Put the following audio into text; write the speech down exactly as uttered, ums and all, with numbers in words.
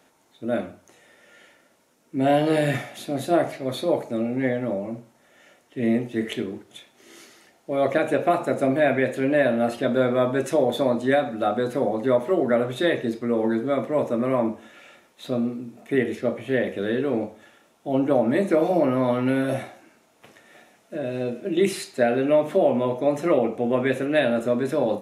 Sådär. Men eh, som sagt, vad saknaden är enorm. Det är inte klokt. Och jag kan inte fatta att de här veterinärerna ska behöva betala sånt jävla betalt. Jag frågade försäkringsbolaget, men jag pratade med dem som Felix var försäkrade i då. Om de inte har någon eh, eh, lista eller någon form av kontroll på vad veterinärerna tar betalt.